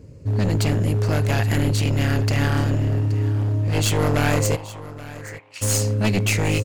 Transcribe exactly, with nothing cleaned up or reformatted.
I'm going to gently plug that energy now down. Visualize it like a tree.